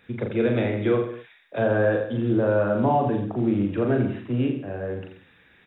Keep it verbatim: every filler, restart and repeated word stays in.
di capire meglio eh, il modo in cui i giornalisti eh,